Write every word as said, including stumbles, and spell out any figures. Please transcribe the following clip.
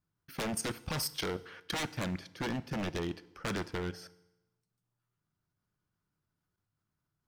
defensive posture to attempt to intimidate predators.